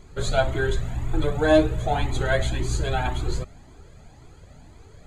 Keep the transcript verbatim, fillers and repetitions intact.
receptors, and the red points are actually synapses.